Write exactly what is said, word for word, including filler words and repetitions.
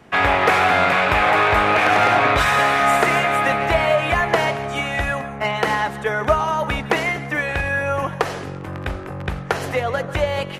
Still a dick,